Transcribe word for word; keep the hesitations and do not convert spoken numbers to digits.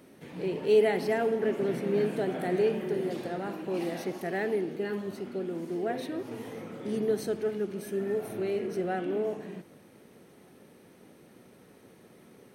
Eh, era ya un reconocimiento al talento y al trabajo de Ayestarán, el gran musicólogo uruguayo, y nosotros lo que hicimos fue llevarlo